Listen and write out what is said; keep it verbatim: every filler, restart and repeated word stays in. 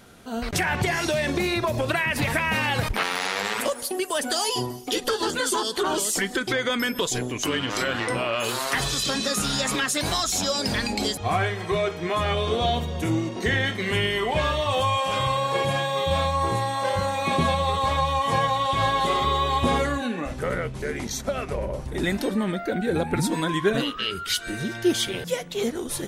Chateando en vivo podrás viajar. Ups, vivo estoy. Y todos nosotros. Print el pegamento, hace tus sueños realidad. Haz tus fantasías más emocionantes. I got my love to keep me warm. Caracterizado. El entorno me cambia la personalidad. Explíquese. Ya quiero ser